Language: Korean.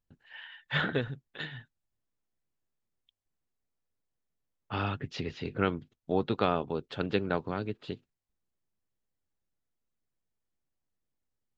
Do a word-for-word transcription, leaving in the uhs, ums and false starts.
아, 그치, 그치. 그럼 모두가 뭐 전쟁 나고 하겠지.